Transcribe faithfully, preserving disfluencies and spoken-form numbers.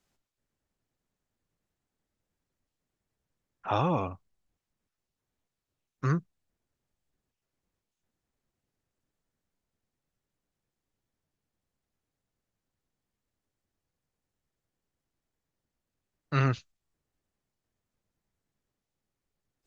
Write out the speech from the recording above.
Oh. Mhm. Mhm.